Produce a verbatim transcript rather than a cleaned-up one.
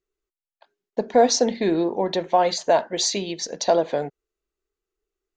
The person who or device that receives a telephone